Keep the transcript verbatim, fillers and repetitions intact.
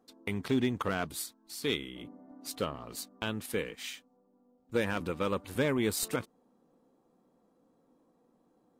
including crabs, sea stars, and fish. They have developed various strategies